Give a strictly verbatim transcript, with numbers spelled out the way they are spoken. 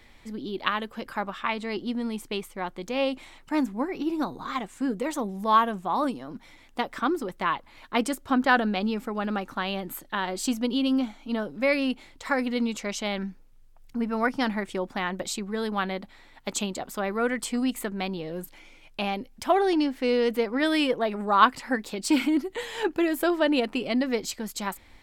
We eat adequate carbohydrate, evenly spaced throughout the day. Friends, we're eating a lot of food. There's a lot of volume that comes with that. I just pumped out a menu for one of my clients. Uh, she's been eating, you know, very targeted nutrition. We've been working on her fuel plan, but she really wanted a change up. So I wrote her two weeks of menus and totally new foods. It really like rocked her kitchen. But it was so funny. At the end of it, she goes, Jess,